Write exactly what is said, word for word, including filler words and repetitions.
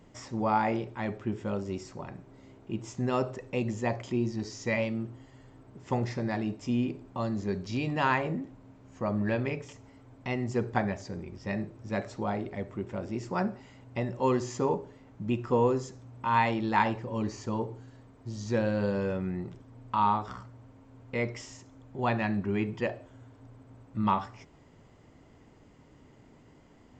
That's why I prefer this one. It's not exactly the same functionality on the G nine from Lumix and the Panasonic, and that's why I prefer this one. And also because I like also the um, R X one hundred Mark.